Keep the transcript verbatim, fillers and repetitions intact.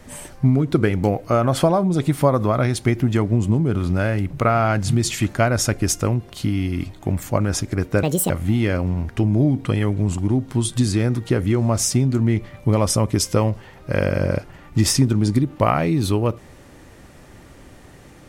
Muito bem. Bom, nós falávamos aqui fora do ar a respeito de alguns números, né? E para desmistificar essa questão que, conforme a secretária disse, havia um tumulto em alguns grupos dizendo que havia uma síndrome com relação à questão é, de síndromes gripais ou